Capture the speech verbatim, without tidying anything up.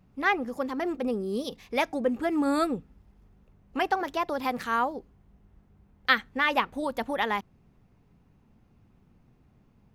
นั่นคือคนทำให้มึงเป็นอย่างนี้และกูเป็นเพื่อนมึงไม่ต้องมาแก้ตัวแทนเขาอ่ะน่าอยากพูดจะพูดอะไร